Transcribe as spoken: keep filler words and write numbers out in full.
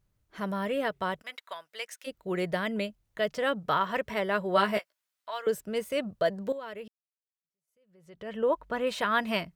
हमारे apartment complex के कूड़ेदान में कचरा बाहर फैला हुआ है और उसमें से बदबू आ रही है जिससे विज़िटर लोग परेशान हैं।